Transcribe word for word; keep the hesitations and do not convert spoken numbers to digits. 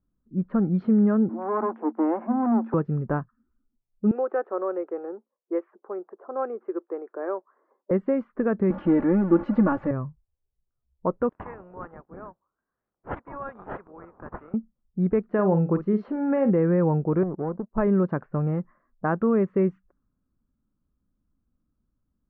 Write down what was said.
이천이십 년 이월호 게재에 행운이 주어집니다. 응모자 전원에게는 예스 포인트 천 원이 지급되니까요. 에세이스트가 될 기회를 놓치지 마세요. 어떻게 응모하냐고요? 십이월 이십오일까지 이백 자 원고지 십 매 내외 원고를 워드 파일로 작성해 나도 에세이스트